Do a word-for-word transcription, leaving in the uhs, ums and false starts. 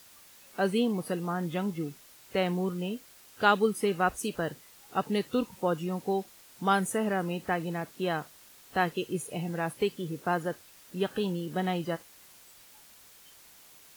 عظیم مسلمان جنگجو تیمور نے کابل سے واپسی پر اپنے ترک فوجیوں کو مانسہرہ میں تعینات کیا تاکہ اس اہم راستے کی حفاظت یقینی بنائی جا